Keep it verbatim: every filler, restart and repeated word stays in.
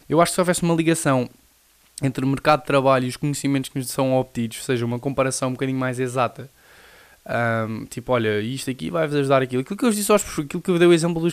Eu acho que se houvesse uma ligação entre o mercado de trabalho e os conhecimentos que nos são obtidos, ou seja, uma comparação um bocadinho mais exata, um, tipo, olha, isto aqui vai-vos ajudar aquilo. Aquilo que eu disse aos aquilo que eu dei o exemplo dos